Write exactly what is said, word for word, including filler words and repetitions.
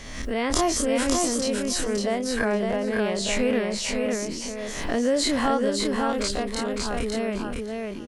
The anti-slavery sentiments were then regarded by many as traitorous, and those who held them did not expect to win popularity.